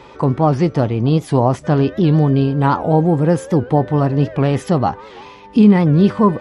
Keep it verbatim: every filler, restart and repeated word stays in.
Kompozitori nisu ostali imuni na ovu vrstu popularnih plesova i na njihov